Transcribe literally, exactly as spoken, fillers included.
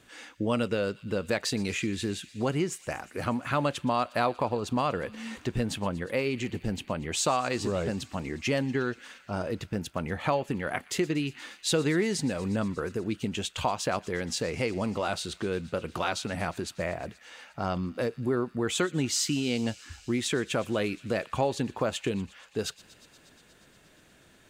One of the, the vexing issues is, what is that? How, how much mo- alcohol is moderate? Depends upon your age. It depends upon your size. It right. depends upon your gender. Uh, it depends upon your health and your activity. So there is no number that we can just toss out there and say, hey, one glass is good, but a glass and a half is bad. Um, we're, we're certainly seeing research of late that calls into question this